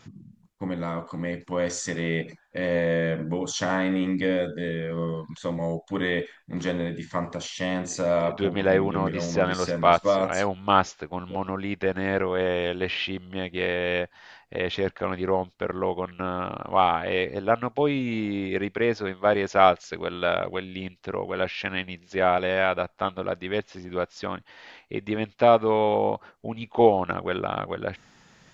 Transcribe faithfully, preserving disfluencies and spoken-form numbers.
come, la- come può essere eh, boh, Shining, eh, o, insomma, oppure un genere di fantascienza, appunto come duemilauno duemilauno Odissea nello Odissea nello spazio, è spazio. un must con monolite nero e le scimmie che eh, cercano di romperlo con... eh, va, e, e l'hanno poi ripreso in varie salse quel- quell'intro, quella scena iniziale, eh, adattandola a diverse situazioni. È diventato un'icona quella, quella